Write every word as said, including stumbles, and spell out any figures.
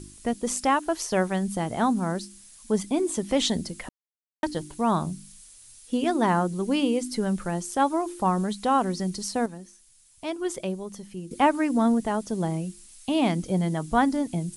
that the staff of servants at Elmhurst was insufficient to cope with such a throng, he allowed Louise to impress several farmers' daughters into service, and was able to feed everyone without delay and in an abundant and